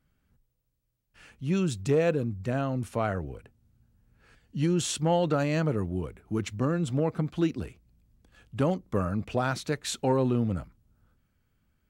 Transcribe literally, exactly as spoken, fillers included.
Use dead and down firewood. Use small diameter wood, which burns more completely. Don't burn plastics or aluminum.